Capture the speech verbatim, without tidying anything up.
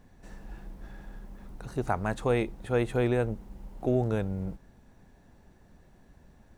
ก็คือสามารถช่วยช่วยช่วยเรื่องกู้เงิน